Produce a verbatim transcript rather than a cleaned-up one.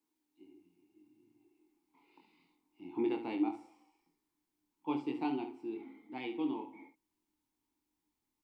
えー、褒めたたえます。こうしてさんがつだいごの